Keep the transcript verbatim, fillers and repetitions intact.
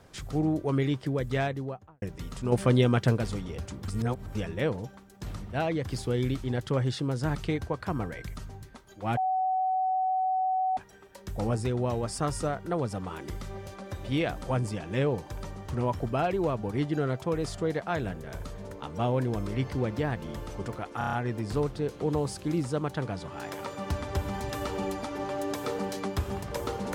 Shukuru wamiliki wa jadi wa ardhi tunaofanyia matangazo yetu. Ya leo, idhaa ya Kiswahili inatoa heshima zake kwa Kamareg, watu kwa wazee wao wa sasa na wa zamani. Pia kuanzia leo tunawakubali wa Aboriginal na Torres Strait Islander ambao ni wamiliki wa jadi kutoka ardhi zote unaosikiliza matangazo haya.